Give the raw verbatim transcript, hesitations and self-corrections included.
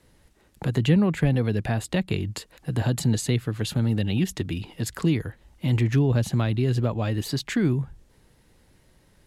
But the general trend over the past decades, that the Hudson is safer for swimming than it used to be, is clear. Andrew Jewell has some ideas about why this is true.